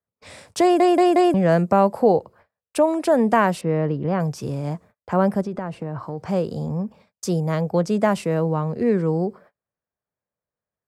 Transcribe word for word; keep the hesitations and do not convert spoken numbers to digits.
这一类人包括中正大学李亮杰、台湾科技大学侯佩莹、济南国际大学王玉如、